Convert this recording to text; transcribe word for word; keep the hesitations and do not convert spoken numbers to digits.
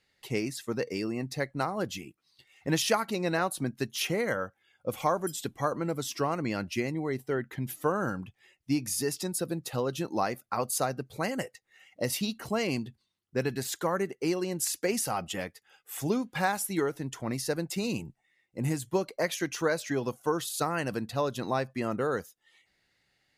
case for the alien technology. In a shocking announcement, the chair of Harvard's Department of Astronomy on January third confirmed the existence of intelligent life outside the planet, as he claimed that a discarded alien space object flew past the Earth in twenty seventeen. In his book, Extraterrestrial, The First Sign of Intelligent Life Beyond Earth,